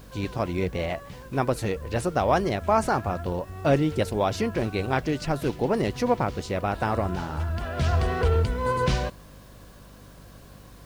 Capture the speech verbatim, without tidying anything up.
吉托里约白，那么在二十大晚年八三八度，二零一四华盛顿给亚洲七岁国本的九百八度线巴打扰呢。